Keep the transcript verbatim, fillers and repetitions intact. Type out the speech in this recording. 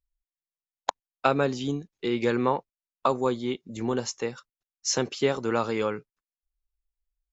Amalvin est également avoyer du monastère Saint-Pierre de la Réole.